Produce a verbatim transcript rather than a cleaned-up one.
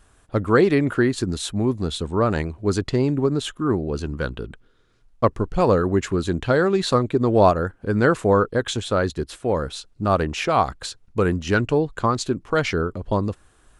A great increase in the smoothness of running was attained when the screw was invented. A propeller which was entirely sunk in the water and therefore exercised its force, not in shocks, but in gentle, constant pressure upon the